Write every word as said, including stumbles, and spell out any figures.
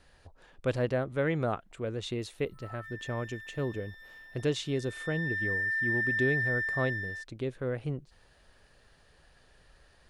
but I doubt very much whether she is fit to have the charge of children, and as she is a friend of yours, you will be doing her a kindness to give her a hint